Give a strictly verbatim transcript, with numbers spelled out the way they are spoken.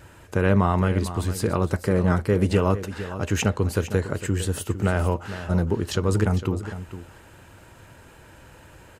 které máme k dispozici, ale také nějaké vydělat, ať už na koncertech, ať už ze vstupného, nebo i třeba z grantů.